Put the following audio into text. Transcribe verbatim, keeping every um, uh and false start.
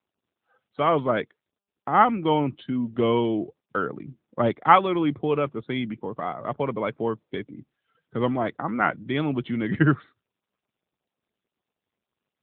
So I was like, I'm going to go early. Like, I literally pulled up the scene before five. I pulled up at like four fifty. Because I'm like, I'm not dealing with you niggas.